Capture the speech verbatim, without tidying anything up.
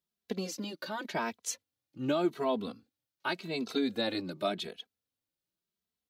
company's new contracts. No problem. I can include that in the budget.